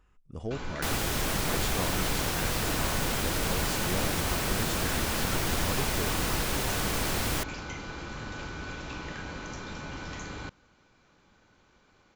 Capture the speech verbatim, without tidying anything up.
The whole party is quite strong as a both skill and popular experience. Level four.